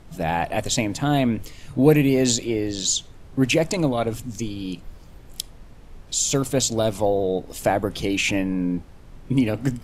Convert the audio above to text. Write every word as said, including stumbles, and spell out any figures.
that at the same time, what it is is rejecting a lot of the surface level fabrication, you know,